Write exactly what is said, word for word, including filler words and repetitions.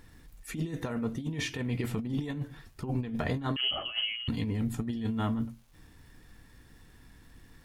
Viele dalmatinischstämmige Familien trugen den Beinamen in ihrem Familiennamen.